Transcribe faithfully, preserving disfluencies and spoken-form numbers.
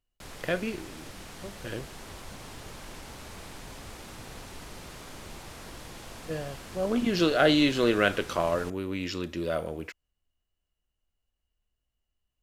Have you? Okay. Yeah. Well, we usually, I usually rent a car, and we, we usually do that when we